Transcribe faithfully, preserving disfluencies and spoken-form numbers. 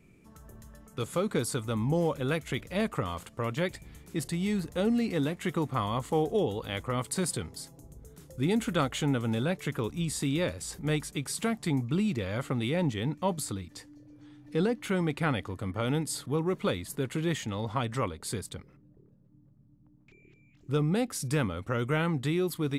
The focus of the More Electric Aircraft project is to use only electrical power for all aircraft systems. The introduction of an electrical E C S makes extracting bleed air from the engine obsolete. Electromechanical components will replace the traditional hydraulic system. The M E X demo program deals with the